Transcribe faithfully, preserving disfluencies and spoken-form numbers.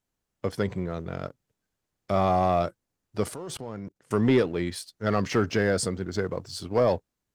of thinking on that. Uh, the first one, for me at least, and I'm sure Jay has something to say about this as well,